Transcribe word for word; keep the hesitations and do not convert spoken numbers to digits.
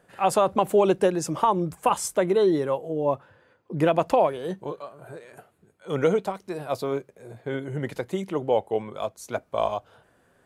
Alltså att man får lite liksom handfasta grejer och, och, och grabba tag i. Och, undrar hur, takt, alltså, hur, hur mycket taktik låg bakom att släppa